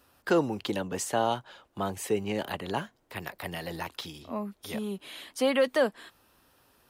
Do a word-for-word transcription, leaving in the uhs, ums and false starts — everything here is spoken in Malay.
kemungkinan besar mangsanya adalah kanak-kanak lelaki. Okey. Ya. Jadi doktor,